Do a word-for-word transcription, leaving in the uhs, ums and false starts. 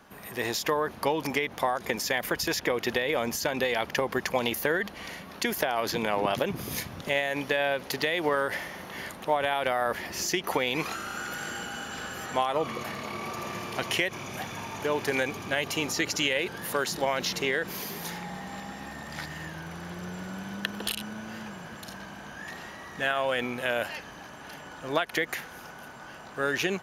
the historic Golden Gate Park in San Francisco today on Sunday, October twenty-third, two thousand eleven. And uh, today we're brought out our Sea Queen model, a kit built in the nineteen sixty-eight, first launched here. Now in uh, electric version.